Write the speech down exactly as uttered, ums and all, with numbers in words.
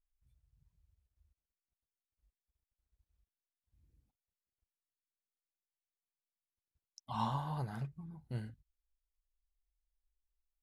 ああ、なるほど。うん。